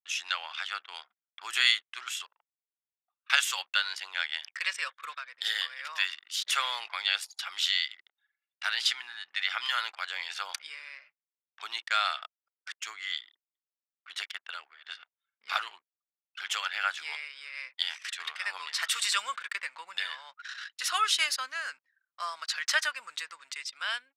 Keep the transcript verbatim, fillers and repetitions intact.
주신다고 하셔도 도저히 뚫을 수 할 수 없다는 생각에 그래서 옆으로 가게 되신 예, 거예요? 그때 시청 예. 광장에서 잠시 다른 시민들이 합류하는 과정에서 예. 보니까 그쪽이 괜찮겠더라고요. 그래서 예. 바로 결정을 해가지고 예, 예. 예 그쪽으로 한 겁니다. 자초지종은 그렇게 된 거군요. 네. 이제 서울시에서는 어, 뭐 절차적인 문제도 문제지만